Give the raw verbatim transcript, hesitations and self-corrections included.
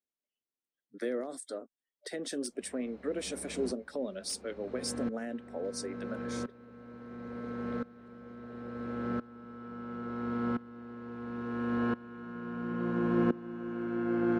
Thereafter, tensions between British officials and colonists over Western land policy diminished.